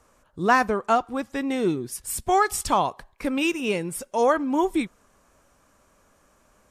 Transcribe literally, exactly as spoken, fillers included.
Lather up with the news, sports talk, comedians, or movie